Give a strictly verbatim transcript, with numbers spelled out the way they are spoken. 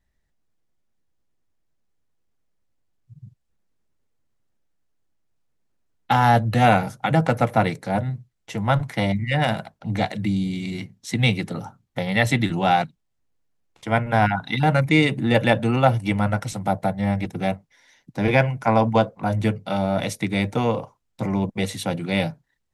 Ada, ada ketertarikan, cuman kayaknya nggak di sini gitu loh. Pengennya sih di luar. Cuman nah, ya nanti lihat-lihat dulu lah gimana kesempatannya gitu kan. Tapi kan kalau buat lanjut eh, S tiga itu perlu beasiswa juga ya.